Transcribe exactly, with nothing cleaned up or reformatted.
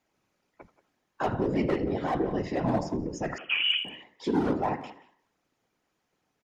Après d'admirables références anglo-saxonnes, Kim Novak